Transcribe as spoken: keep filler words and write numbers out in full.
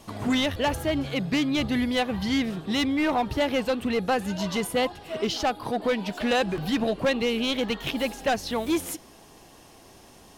Queer, la scène est baignée de lumière vive, les murs en pierre résonnent sous les basses des D J sets et chaque recoin du club vibre au coin des rires et des cris d'excitation. Ici